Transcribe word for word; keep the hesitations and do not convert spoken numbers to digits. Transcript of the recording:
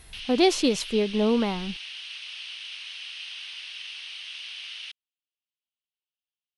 Odysseus feared no man.